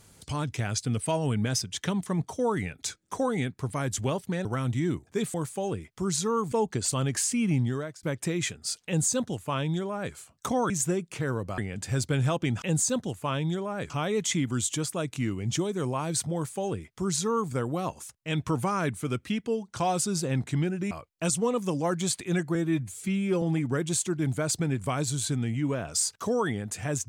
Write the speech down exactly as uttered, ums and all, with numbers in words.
Podcast and the following message come from Corient. Corient provides wealth management around you. They more fully preserve focus on exceeding your expectations and simplifying your life. Corient they care about Corient has been helping and simplifying your life. High achievers just like you enjoy their lives more fully, preserve their wealth, and provide for the people, causes, and community. As one of the largest integrated fee-only registered investment advisors in the U S, Corient has